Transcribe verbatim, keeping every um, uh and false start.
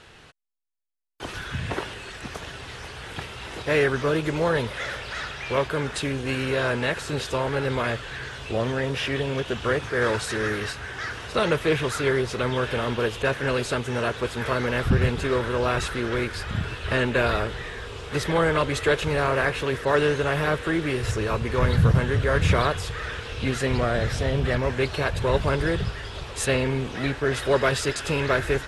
Hey everybody, good morning. Welcome to the uh, next installment in my long-range shooting with the brake barrel series. It's not an official series that I'm working on, but it's definitely something that I put some time and effort into over the last few weeks. And uh, this morning I'll be stretching it out actually farther than I have previously. I'll be going for one hundred yard shots using my same Gammo Big Cat twelve hundred, same Leapers four by sixteen by fifteen.